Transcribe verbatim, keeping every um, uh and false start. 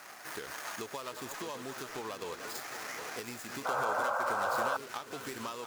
lo cual asustó a muchos pobladores. El Instituto Geográfico Nacional ha confirmado